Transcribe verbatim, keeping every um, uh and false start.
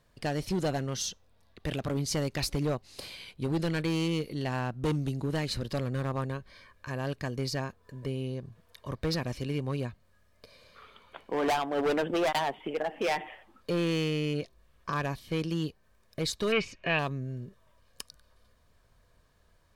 de Ciudadanos per la província de Castelló. Jo vull donar-hi la benvinguda i sobretot l'enhorabona a l'alcaldessa d'Orpesa, Araceli de Moya. Hola, muy buenos días y gracias. Eh, Araceli, esto es... Um,